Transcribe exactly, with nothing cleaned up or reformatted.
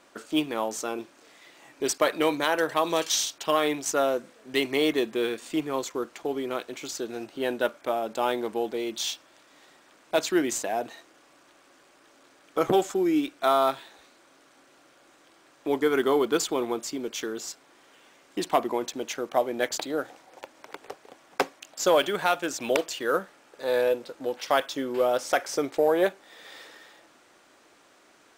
females, and despite no matter how much times uh, they mated, the females were totally not interested, and he ended up uh, dying of old age. That's really sad. But hopefully uh, we'll give it a go with this one once he matures. He's probably going to mature probably next year. So I do have his molt here, and we'll try to uh, sex him for you.